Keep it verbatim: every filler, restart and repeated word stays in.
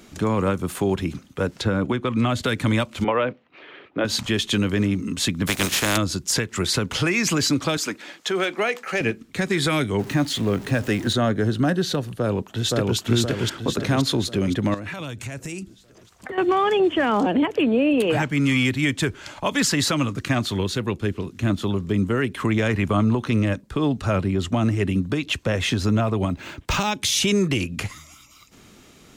God, over forty. But uh, we've got a nice day coming up tomorrow. No suggestion of any significant showers, et cetera. So please listen closely. To her great credit, Kathy Zygiel, Councillor Kathy Zygiel, has made herself available to step us through what the council's doing tomorrow. Hello, Kathy. Good morning, John. Happy New Year. Happy New Year to you too. Obviously, someone at the council or several people at the council have been very creative. I'm looking at pool party as one heading, beach bash as another one, park shindig.